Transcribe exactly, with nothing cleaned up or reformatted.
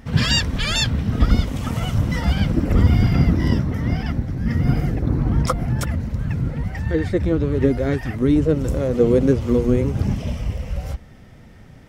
I'm just taking out the video, guys. The breeze and uh, the wind is blowing.